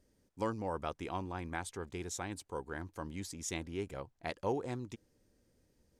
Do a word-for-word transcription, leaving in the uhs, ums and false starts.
Learn more about the online Master of Data Science program from U C San Diego at O M D.